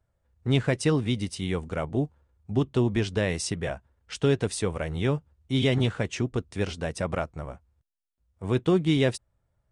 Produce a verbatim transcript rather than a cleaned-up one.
Не хотел видеть ее в гробу, будто убеждая себя, что это все вранье, и я не хочу подтверждать обратного. В итоге я